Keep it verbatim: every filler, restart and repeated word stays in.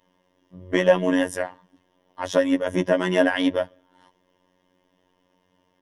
بلا منازع عشان يبقى في تمانية لعيبة.